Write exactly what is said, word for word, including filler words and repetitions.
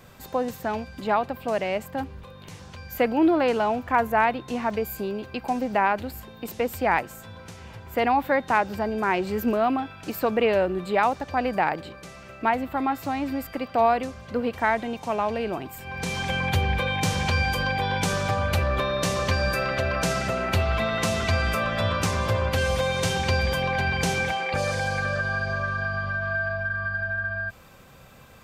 Exposição de Alta Floresta, segundo leilão Casari e Rabessini e convidados especiais. Serão ofertados animais de esmama e sobreano de alta qualidade. Mais informações no escritório do Ricardo Nicolau Leilões.